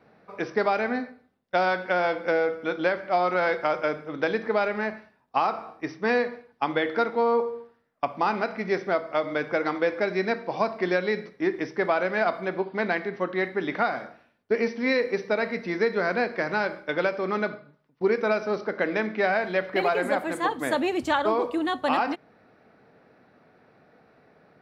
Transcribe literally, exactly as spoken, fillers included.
इसके बारे में, लेफ्ट और दलित के बारे में, आप इसमें अंबेडकर को अपमान मत कीजिए। इसमें अंबेडकर अंबेडकर जी ने बहुत क्लियरली इसके बारे में अपने बुक में नाइनटीन फोर्टी एट में लिखा है। तो इसलिए इस तरह की चीजें जो है ना कहना गलत, उन्होंने पूरी तरह से उसका कंडेम किया है लेफ्ट के बारे में अपने बुक में। सभी विचारों को क्यों ना पनपने